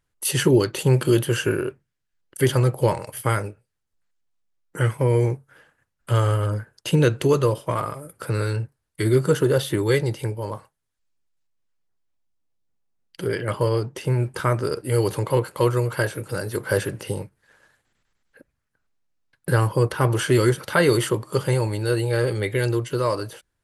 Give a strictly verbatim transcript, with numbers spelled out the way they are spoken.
其实我听歌就是非常的广泛，然后，嗯、听得多的话，可能有一个歌手叫许巍，你听过吗？对，然后听他的，因为我从高高中开始可能就开始听，然后他不是有一首，他有一首歌很有名的，应该每个人都知道的，